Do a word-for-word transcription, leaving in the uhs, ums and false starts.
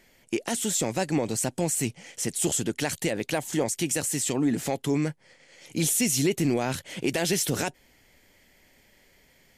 Et associant vaguement dans sa pensée cette source de clarté avec l'influence qu'exerçait sur lui le fantôme, il saisit l'épée noire et d'un geste rapide